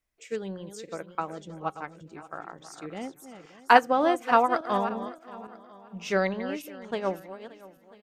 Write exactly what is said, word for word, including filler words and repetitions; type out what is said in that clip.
truly means to go to college and what that can do for our students, as well as how our own journeys play a